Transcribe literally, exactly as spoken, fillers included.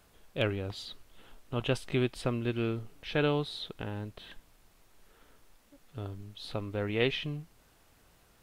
areas. Now just give it some little shadows and um, some variation.